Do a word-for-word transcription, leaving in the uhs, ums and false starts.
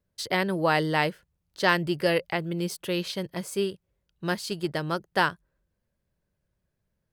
and wildlife Chandigarh administration ꯑꯁꯤ ꯃꯁꯤꯒꯤꯗꯃꯛꯇ